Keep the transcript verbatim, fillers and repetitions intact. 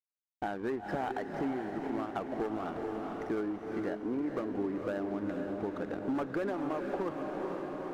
a zai sa a ce yanzu kuma a koma teori shida. Ni ban goyi bayan wannan ko kaɗan. Maganan ma course